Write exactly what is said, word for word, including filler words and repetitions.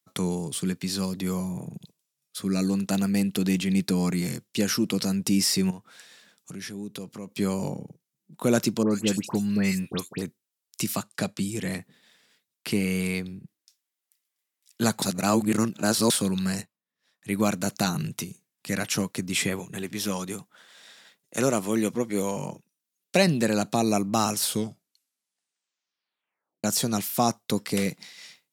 sull'episodio sull'allontanamento dei genitori, è piaciuto tantissimo, ho ricevuto proprio quella tipologia di commento che ti fa capire che la cosa Draugr non la so solo me, riguarda tanti, che era ciò che dicevo nell'episodio. E allora voglio proprio prendere la palla al balzo in relazione al fatto che